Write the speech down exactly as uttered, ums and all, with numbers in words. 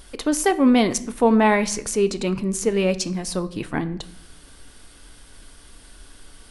It was several minutes before Mary succeeded in conciliating her sulky friend.